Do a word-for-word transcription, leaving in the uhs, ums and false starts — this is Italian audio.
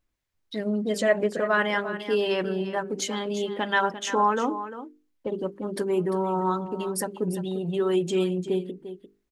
Cioè, mi piacerebbe provare anche mh, la cucina di Cannavacciuolo, perché appunto vedo anche lì un sacco di video e gente